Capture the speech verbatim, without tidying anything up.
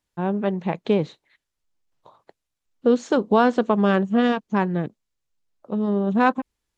ถ้ามันเป็นแพ็กเกจรู้สึกว่าจะประมาณห้าพันอ่ะเออห้าพัน